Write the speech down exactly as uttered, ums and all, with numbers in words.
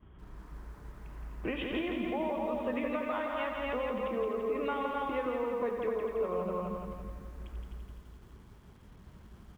Пришли в воду соревнования в Токио, финал первого потертого.